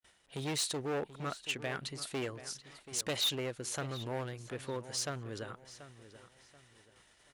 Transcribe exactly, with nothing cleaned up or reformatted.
He used to walk much about his fields, especially of a summer morning before the sun was up.